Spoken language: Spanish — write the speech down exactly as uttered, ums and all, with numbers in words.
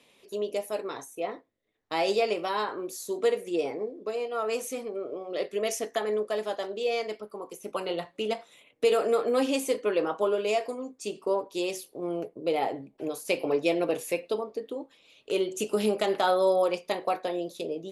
química y farmacia. A ella le va mm, súper bien. Bueno, a veces mm, el primer certamen nunca les va tan bien, después como que se ponen las pilas, pero no, no es ese el problema. Pololea con un chico que es un, verá, no sé, como el yerno perfecto, ponte tú. El chico es encantador, está en cuarto año de ingeniería,